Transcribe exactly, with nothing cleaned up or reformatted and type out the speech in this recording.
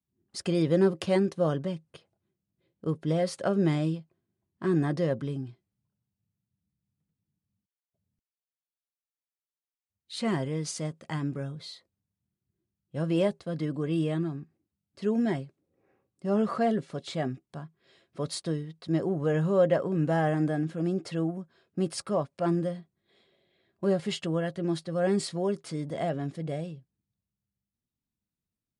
Skriven av Kent Wahlbeck. Uppläst av mig, Anna Döbling. Käre Seth Ambrose. Jag vet vad du går igenom. Tro mig. Jag har själv fått kämpa, fått stå ut med oerhörda umbäranden från min tro, mitt skapande. Och jag förstår att det måste vara en svår tid även för dig.